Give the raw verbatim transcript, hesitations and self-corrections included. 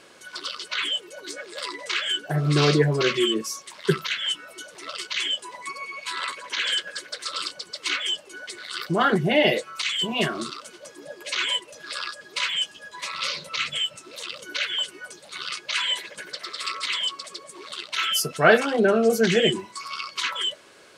I have no idea how I'm gonna do this. Come on, hit! Damn. Surprisingly, none of those are hitting me.